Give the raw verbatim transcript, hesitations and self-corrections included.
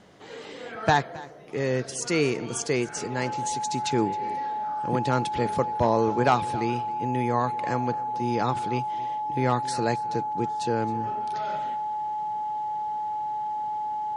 back uh, to stay in the States in nineteen sixty-two. I went on to play football with Offaly in New York, and with the Offaly, New York selected with um,